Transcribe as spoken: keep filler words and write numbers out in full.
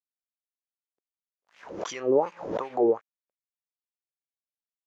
Кино Того.